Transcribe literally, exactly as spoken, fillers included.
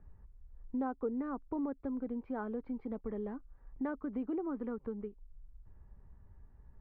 నాకున్న అప్పు మొత్తం గురించి ఆలోచించినప్పుడల్లా నాకు దిగులు మొదలవుతుంది.